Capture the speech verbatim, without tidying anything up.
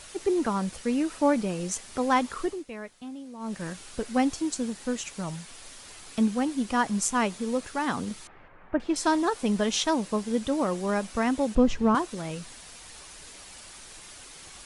had been gone three or four days, the lad couldn't bear it any longer, but went into the first room. And when he got inside, he looked round, but he saw nothing but a shelf over the door where a bramble bush rod lay.